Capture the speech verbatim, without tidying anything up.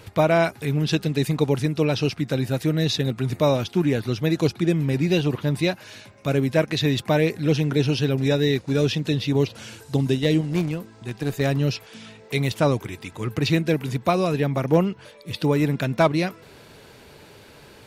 para en un setenta y cinco por ciento las hospitalizaciones en el Principado de Asturias. Los médicos piden medidas de urgencia para evitar que se dispare los ingresos en la unidad de cuidados intensivos, donde ya hay un niño de trece años en estado crítico. El presidente del Principado, Adrián Barbón, estuvo ayer en Cantabria.